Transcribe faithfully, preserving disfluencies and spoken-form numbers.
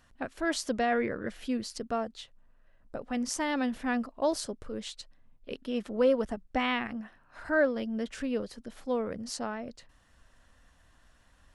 At first the barrier refused to budge, but when Sam and Frank also pushed, it gave way with a bang, hurling the trio to the floor inside.